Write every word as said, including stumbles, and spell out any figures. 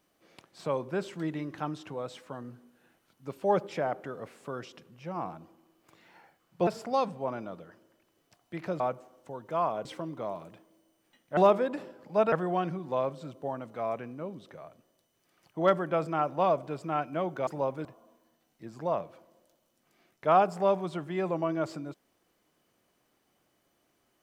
So this reading comes to us from the fourth chapter of First John. But let's love one another, because God, for God is from God. Beloved, let everyone who loves is born of God and knows God. Whoever does not love does not know God. Love is love. God's love was revealed among us in this